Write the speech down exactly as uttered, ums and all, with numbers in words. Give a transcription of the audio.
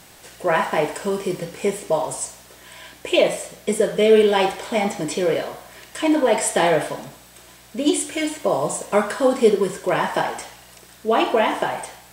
graphite-coated pith balls. Pith is a very light plant material, kind of like styrofoam. These pith balls are coated with graphite. Why graphite?